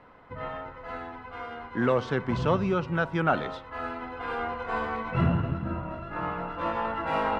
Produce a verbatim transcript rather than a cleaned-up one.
Los episodios nacionales.